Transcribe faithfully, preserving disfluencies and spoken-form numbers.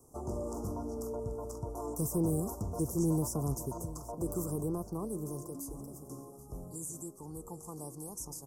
Cafénéo, depuis mille neuf cent vingt-huit. Découvrez dès maintenant les nouvelles capsules. Les idées pour mieux comprendre l'avenir sont sur